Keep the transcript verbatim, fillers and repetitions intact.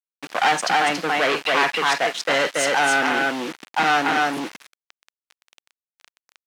for us to find the right package that fits. Um, um, um,